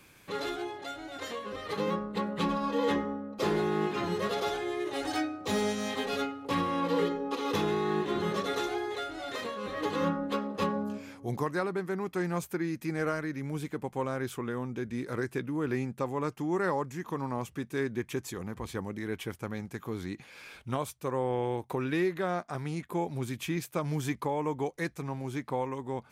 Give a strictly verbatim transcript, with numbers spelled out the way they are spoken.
Un cordiale benvenuto ai nostri itinerari di musiche popolari sulle onde di Rete due, le intavolature, oggi con un ospite d'eccezione, possiamo dire certamente così. Nostro collega, amico, musicista, musicologo, etnomusicologo